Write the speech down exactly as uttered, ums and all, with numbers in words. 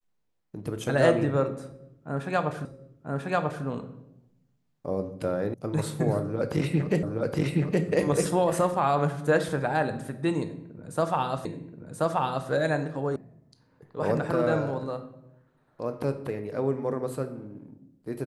انت على بتشجع قدي مين؟ برضه. انا بشجع برشلونه. انا بشجع برشلونه. اه انت يعني المصفوع دلوقتي دلوقتي. مصفوع صفعه ما شفتهاش في العالم في الدنيا. صفعه في صفعه فعلا قويه. هو الواحد انت محروق دم والله. هو انت أنت يعني اول مره مثلا ابتديت